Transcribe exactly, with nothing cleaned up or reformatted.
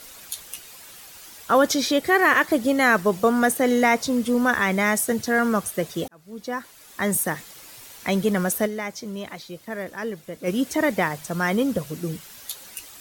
A wace shekara aka gina babban masallacin Juma'a na Central Mosque da ke Abuja? Amsa: An gina masallacin ne a shekarar alif da ɗari tara da tamanin da huɗu.